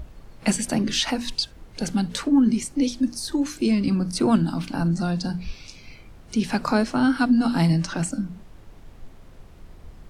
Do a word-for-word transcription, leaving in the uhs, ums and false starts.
Es ist ein Geschäft, das man tunlichst nicht mit zu vielen Emotionen aufladen sollte. Die Verkäufer haben nur ein Interesse: